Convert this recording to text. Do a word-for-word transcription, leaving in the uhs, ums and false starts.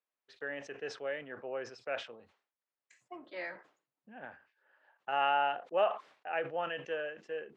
experience it this way, and your boys especially. Thank you. Yeah. Uh, well, I wanted to, to